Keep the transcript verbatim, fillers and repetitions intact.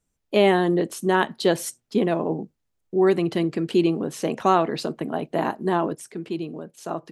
And it's not just, you know, Worthington competing with Saint Cloud or something like that. Now it's competing with South